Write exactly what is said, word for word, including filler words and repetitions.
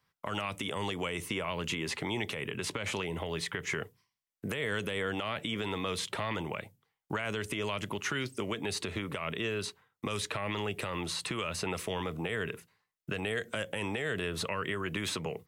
are not the only way theology is communicated, especially in Holy Scripture. There, they are not even the most common way. Rather, theological truth, the witness to who God is, most commonly comes to us in the form of narrative. The nar- uh, and narratives are irreducible.